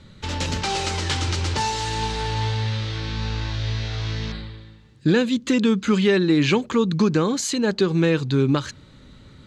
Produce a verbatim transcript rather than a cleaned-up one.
L'invité de Pluriel est Jean-Claude Gaudin, sénateur-maire de Marseille.